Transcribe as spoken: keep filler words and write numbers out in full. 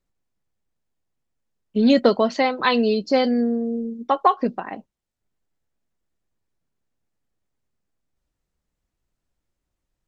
Hình như tôi có xem anh ấy trên Tóc Tóc thì phải.